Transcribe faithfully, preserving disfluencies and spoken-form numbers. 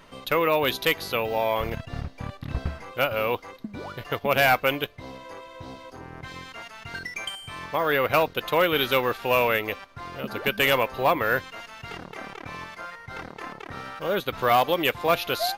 Toad always takes so long. Uh-oh. What happened? Mario, help! The toilet is overflowing! Well, it's a good thing I'm a plumber. Well, there's the problem. You flushed a